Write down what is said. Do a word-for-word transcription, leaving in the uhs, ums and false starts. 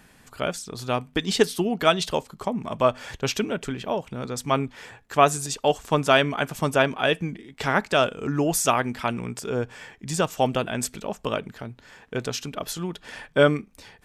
greifst. Also da bin ich jetzt so gar nicht drauf gekommen, aber das stimmt natürlich auch, ne? Dass man quasi sich auch von seinem, einfach von seinem alten Charakter lossagen kann und äh, in dieser Form dann einen Split aufbereiten kann. Äh, das stimmt absolut. Ähm,